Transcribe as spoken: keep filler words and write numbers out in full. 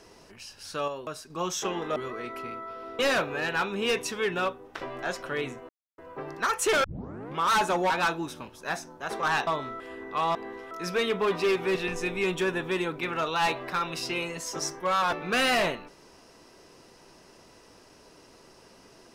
So let's go show the real A K. Yeah, man, I'm here tearing up. That's crazy. Not tearing. My eyes are watering. I got goosebumps. That's that's what happened. Um, um, it's been your boy J Visions. If you enjoyed the video, give it a like, comment, share, and subscribe. Man.